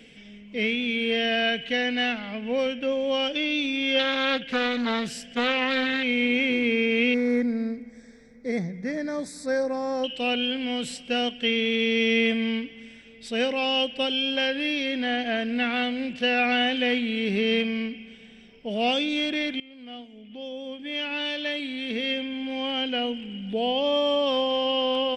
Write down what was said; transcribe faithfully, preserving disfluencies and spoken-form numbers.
إياك نعبد وإياك نستعين اهدنا الصراط المستقيم صراط الذين أنعمت عليهم غير المغضوب عليهم ولا الضالين.